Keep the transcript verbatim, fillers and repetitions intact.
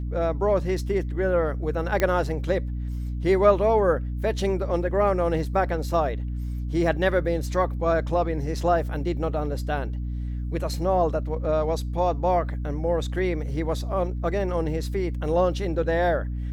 uh, brought his teeth together with an agonizing clip. He rolled over, fetching the, on the ground on his back and side. He had never been struck by a club in his life and did not understand. With a snarl that uh, was part bark and more scream, he was on, again on his feet and launched into the air.